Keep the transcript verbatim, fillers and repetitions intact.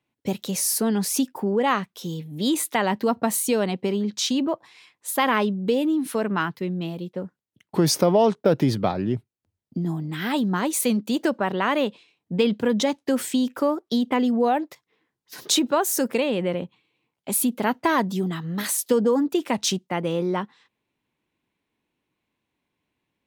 perché sono sicura che, vista la tua passione per il cibo, sarai ben informato in merito. Questa volta ti sbagli. Non hai mai sentito parlare del progetto FICO Italy World? Non ci posso credere. Si tratta di una mastodontica cittadella